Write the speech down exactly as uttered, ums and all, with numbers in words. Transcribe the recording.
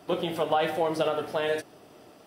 looking for life forms on other planets.